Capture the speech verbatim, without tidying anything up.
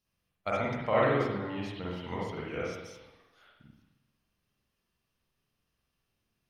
I think the party was an amusement for most of the guests.